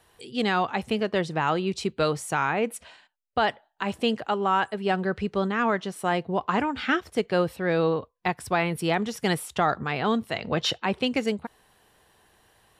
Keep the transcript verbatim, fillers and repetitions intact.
you know, I think that there's value to both sides, but I think a lot of younger people now are just like, well, I don't have to go through X, Y, and Z. I'm just going to start my own thing, which I think is incredible.